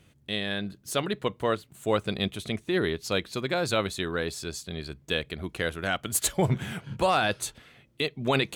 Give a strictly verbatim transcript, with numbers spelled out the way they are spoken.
And somebody put forth an interesting theory. It's like, so the guy's obviously a racist and he's a dick and who cares what happens to him. But it, when it